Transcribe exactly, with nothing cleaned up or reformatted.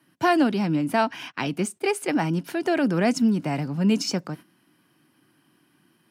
놀이 하면서 아이들 스트레스를 많이 풀도록 놀아줍니다라고 보내주셨거든요.